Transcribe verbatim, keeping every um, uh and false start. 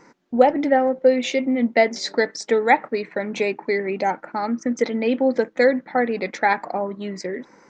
Web developers shouldn't embed scripts directly from jQuery dot com since it enables a third party to track all users.